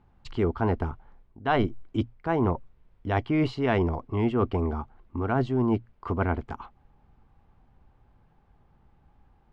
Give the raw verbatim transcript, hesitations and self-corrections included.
式を兼ねただいいっかいの野球試合の入場券が村中に配られた。